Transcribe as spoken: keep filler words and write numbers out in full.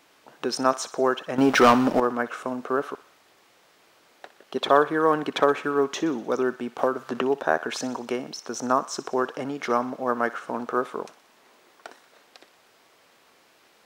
does not support any drum or microphone peripheral. Guitar Hero and Guitar Hero two, whether it be part of the dual pack or single games, does not support any drum or microphone peripheral.